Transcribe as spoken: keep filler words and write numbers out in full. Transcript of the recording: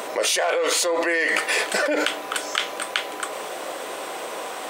My shadow's so big.